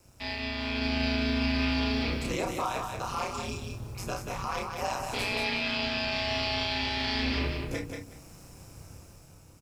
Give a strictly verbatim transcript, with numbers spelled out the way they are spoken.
To the F five, the high E, to the, the high F. Pick, pick.